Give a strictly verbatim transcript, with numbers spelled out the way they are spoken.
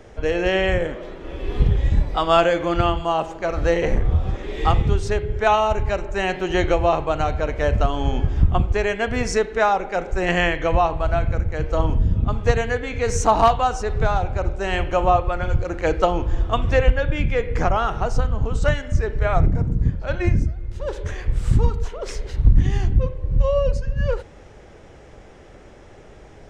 दे दे, हमारे गुनाह माफ़ कर दे। हम तुझसे प्यार करते हैं, तुझे गवाह बना कर कहता हूँ। हम तेरे नबी से प्यार करते हैं, गवाह बना कर कहता हूँ। हम तेरे नबी के सहाबा से प्यार करते हैं, गवाह बना कर कहता हूँ। हम तेरे नबी के घरां हसन हुसैन से प्यार करते, अली से